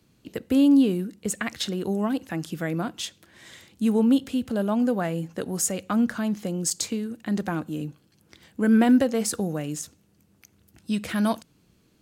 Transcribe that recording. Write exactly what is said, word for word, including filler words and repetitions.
that being you is actually all right, thank you very much. You will meet people along the way that will say unkind things to and about you. Remember this always. You cannot